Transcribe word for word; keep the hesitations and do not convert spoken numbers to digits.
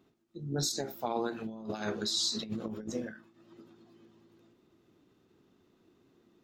It must have fallen while I was sitting over there.